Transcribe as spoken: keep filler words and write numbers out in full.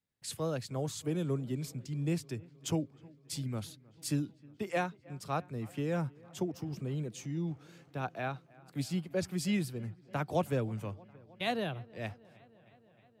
Frederiksen og Svende Lund Jensen de næste to timers tid. Det er den trettende april to tusind og enogtyve. Der er, skal vi sige, hvad skal vi sige det, Svende? Der er gråt vejr udenfor. Ja, det er der. Ja.